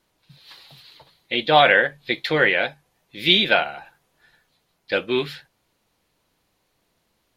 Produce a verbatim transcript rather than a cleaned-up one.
A daughter, Victoria, Viva! Dubuque.